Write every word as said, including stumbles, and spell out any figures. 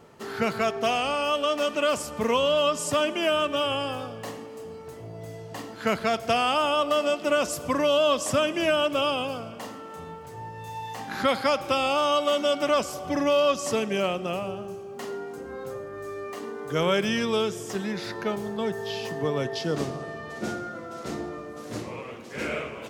Хохотала над расспросами она, хохотала над расспросами она, хохотала над расспросами она. Говорила, слишком ночь была черна.